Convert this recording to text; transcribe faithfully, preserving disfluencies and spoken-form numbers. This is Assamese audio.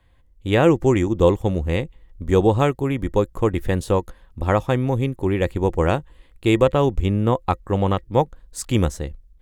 ইয়াৰ উপৰিও দলসমূহে ব্যৱহাৰ কৰি বিপক্ষৰ ডিফেন্সক ভাৰসাম্যহীন কৰি ৰাখিব পৰা কেইবাটাও ভিন্ন আক্ৰমণাত্মক স্কীম আছে।